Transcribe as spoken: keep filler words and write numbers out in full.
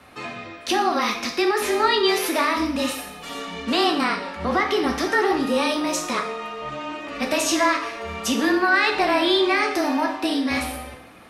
今日はとてもすごいニュースがあるんです。メイがお化けのトトロに出会いました。私は自分も会えたらいいなと思っています。